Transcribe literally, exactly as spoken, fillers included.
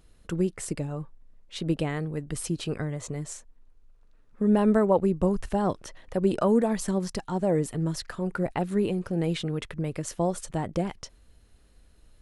Weeks ago, she began with beseeching earnestness. Remember what we both felt, that we owed ourselves to others and must conquer every inclination which could make us false to that debt.